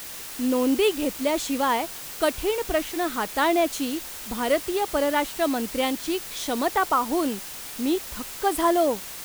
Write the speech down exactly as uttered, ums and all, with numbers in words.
नोंदी घेतल्याशिवाय कठीण प्रश्न हाताळण्याची भारतीय परराष्ट्र मंत्र्यांची क्षमता पाहून मी थक्क झालो.